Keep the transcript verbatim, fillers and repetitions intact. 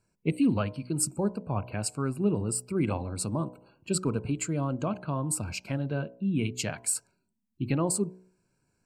If you like, you can support the podcast for as little as three dollars a month. Just go to patreon.com slash Canada EHX. You can also